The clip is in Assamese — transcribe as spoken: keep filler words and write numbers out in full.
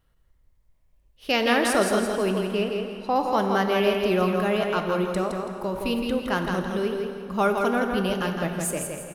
সেনাৰ ছজন সৈনিকে সসন্মানেৰে তিৰংগাৰে আৱৰিত কফিনটো কান্ধত লৈ ঘৰখনৰ পিনে আগবাঢ়িছে